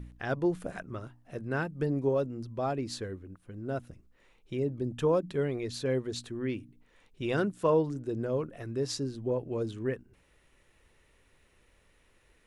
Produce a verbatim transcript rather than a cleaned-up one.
Abu Fatma had not been Gordon's body servant for nothing. He had been taught during his service to read. He unfolded the note, and this is what was written.